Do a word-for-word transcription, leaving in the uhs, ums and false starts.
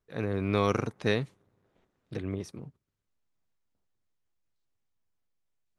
en el norte del mismo.